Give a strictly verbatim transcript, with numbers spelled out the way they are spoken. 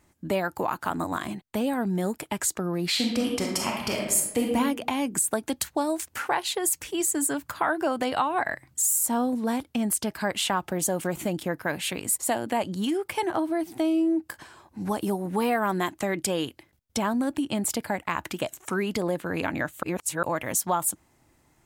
their guac on the line. They are milk expiration date detectives. They bag eggs like the twelve precious pieces of cargo they are. So let Instacart shoppers overthink your groceries so that you can overthink what you'll wear on that third date. Download the Instacart app to get free delivery on your first orders while